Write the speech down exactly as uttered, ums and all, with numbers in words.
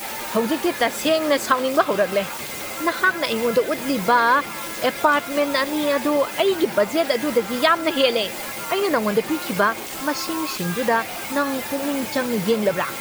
ꯍꯧꯖꯤꯛꯇꯤ ꯇꯁꯦꯡꯅ ꯁꯥꯎꯅꯤꯡꯕ ꯍꯧꯔꯛꯂꯦ꯫ ꯅꯍꯥꯛꯅ ꯑꯩꯉꯣꯟꯗ ꯎꯠꯂꯤꯕ ꯑꯦꯄꯥꯔꯠꯃꯦꯟ ꯑꯅꯤ ꯑꯗꯨ ꯑꯩꯒꯤ ꯕꯖꯦꯠ ꯑꯗꯨꯗꯒꯤ ꯌꯥꯝꯅ ꯍꯦꯜꯂꯦ꯫ ꯑꯩꯅ ꯅꯉꯣꯟꯗ ꯄꯤꯈꯤꯕ ꯃꯁꯤꯡꯁꯤꯡꯗꯨꯗ ꯅꯪ ꯄꯨꯛꯅꯤꯡ ꯆꯪꯅ ꯌꯦꯡꯂꯕ꯭ꯔꯥ?